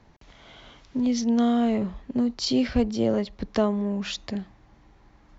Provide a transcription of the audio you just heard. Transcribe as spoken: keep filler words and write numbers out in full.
не знаю ну тихо делать потому что